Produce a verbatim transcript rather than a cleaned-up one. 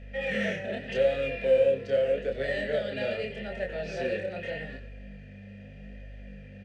John Paul, George, Ringo. No, no, ho detto un'altra cosa, sì. ho detto un'altra cosa.